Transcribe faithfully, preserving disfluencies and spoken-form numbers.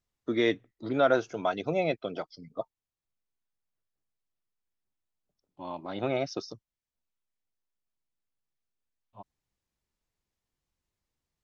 그게 우리나라에서 좀 많이 흥행했던 작품인가? 어, 많이 흥행했었어. 어,